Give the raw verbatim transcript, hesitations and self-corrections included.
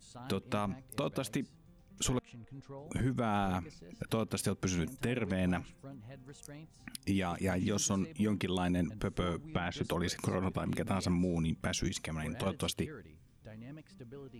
Tota, toivottavasti sulle hyvää, toivottavasti olet pysynyt terveenä ja, ja jos on jonkinlainen pöpö päässyt, olisi korona tai mikä tahansa muu, niin päässyt iskemään, niin toivottavasti